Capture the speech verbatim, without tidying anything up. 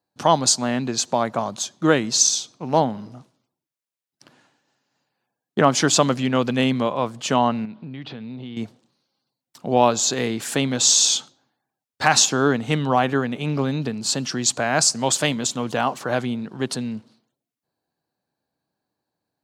promised land is by God's grace alone. You know, I'm sure some of you know the name of John Newton. He was a famous pastor and hymn writer in England in centuries past, and most famous, no doubt, for having written